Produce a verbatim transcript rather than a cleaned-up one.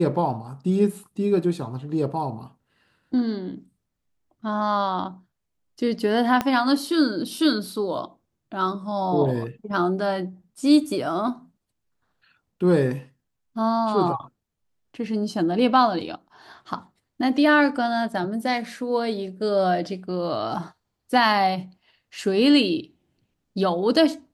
猎豹嘛，第一次第一个就想的是猎豹嘛。嗯，哦，就觉得他非常的迅迅速，然后对非常的机警。对，是哦，的。这是你选择猎豹的理由。好，那第二个呢，咱们再说一个这个在水里游的